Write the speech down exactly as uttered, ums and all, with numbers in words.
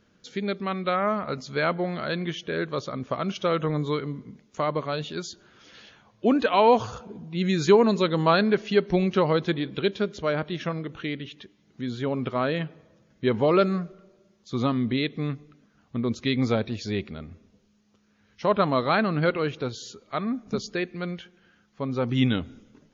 Was findet man da als Werbung eingestellt, was an Veranstaltungen so im Pfarrbereich ist? Und auch die Vision unserer Gemeinde, vier Punkte, heute die dritte, zwei hatte ich schon gepredigt, Vision drei. Wir wollen zusammen beten und uns gegenseitig segnen. Schaut da mal rein und hört euch das an, das Statement von Sabine.